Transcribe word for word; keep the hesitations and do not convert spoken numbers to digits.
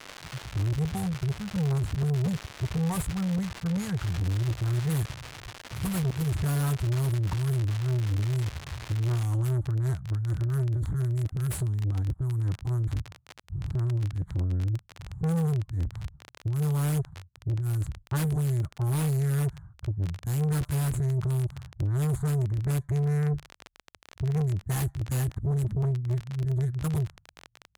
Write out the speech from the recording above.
Maybe bad, but it doesn't last one week. It can last one week for me, I can believe it, but it is. Somebody give a shout out to Melvin Gordon behind the knee. And uh, Leonard Burnett, Burnett just hurt me personally by throwing that punch. Son of a bitch, Leonard. Son of a bitch. Why why? Because I waited all year because you banged up ass ankle, and all of a sudden you get back in there, you're going to be back to back twenty point, double,